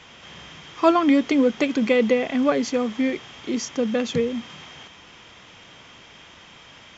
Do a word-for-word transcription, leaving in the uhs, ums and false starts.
How long do you think will take to get there and what is your view is the best way?